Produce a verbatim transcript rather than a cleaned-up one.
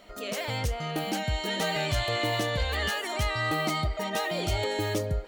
querer.